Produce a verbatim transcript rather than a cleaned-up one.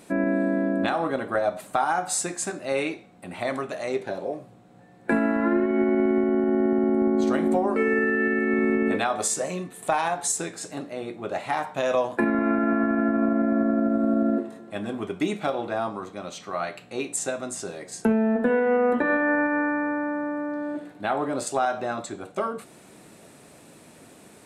Now we're going to grab five, six, and eight and hammer the A pedal. String four. And now the same five, six, and eight with a half pedal. And then with the B pedal down, we're going to strike eight, seven, six. Now we're going to slide down to the third.